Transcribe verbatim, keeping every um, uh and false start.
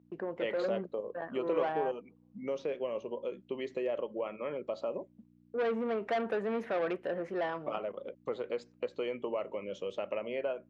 Y como que Exacto. Todo Yo te lo juro, no sé, bueno, ¿tú viste ya Rogue One, no? En el pasado. Pues sí, me encanta, es de mis favoritas, así la amo. Vale, pues est- estoy en tu barco en eso. O sea, para mí era